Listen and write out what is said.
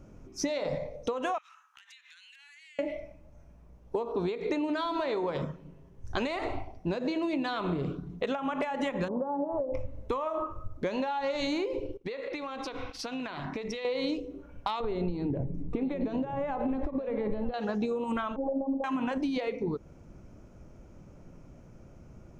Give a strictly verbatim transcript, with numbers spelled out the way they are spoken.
છે તો જો આજે ગંગા એ કોઈક વ્યક્તિનું નામ હોય અને નદીનું નામ છે એટલા માટે આજે ગંગા છે તો ગંગા એ વ્યક્તિવાચક સંજ્ઞા કે જે આવે એની અંદર કેમ કે ગંગા એ આપને ખબર છે કે ગંગા નદીઓનું નામ નદી આપ્યું